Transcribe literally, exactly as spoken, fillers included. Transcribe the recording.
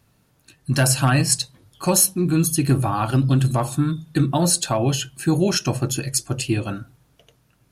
Das heißt, kostengünstige Waren und Waffen im Austausch für Rohstoffe zu exportieren.